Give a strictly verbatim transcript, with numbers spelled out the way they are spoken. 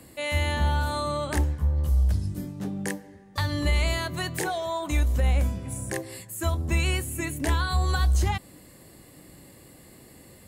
I never told you things, so this is now my chance.